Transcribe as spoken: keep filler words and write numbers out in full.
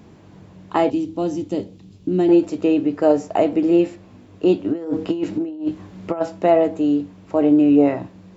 I deposited money today because I believe it will give me prosperity for the new year.